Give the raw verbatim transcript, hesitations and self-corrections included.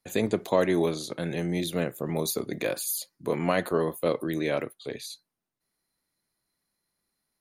I think the party was an amusement for most of the guests, but Micro felt really out of place.